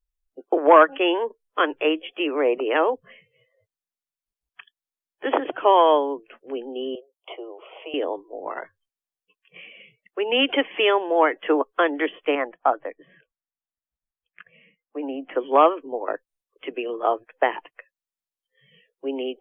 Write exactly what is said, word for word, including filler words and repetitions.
working on H D radio. This is called We Need to Feel More. We need to feel more to understand others. We need to love more to be loved back. We need